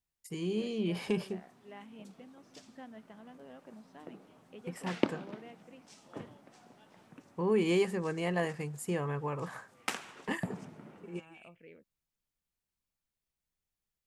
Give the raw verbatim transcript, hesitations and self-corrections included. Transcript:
O Sí, sea, la, la gente no, sa- o sea, no están hablando de algo que no saben. Ella con su exacto. labor de actriz, eso. Uy, ella se ponía en la defensiva, me acuerdo. Ah, horrible.